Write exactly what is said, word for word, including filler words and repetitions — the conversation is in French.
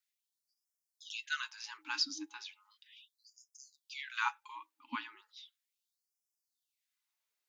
Il est dans la deuxième place aux États-Unis que là au Royaume-Uni.